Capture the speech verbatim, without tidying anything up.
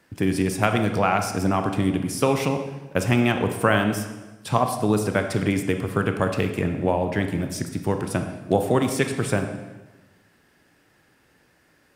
enthusiasts, having a glass is an opportunity to be social, as hanging out with friends tops the list of activities they prefer to partake in while drinking. That's sixty-four percent, while forty-six percent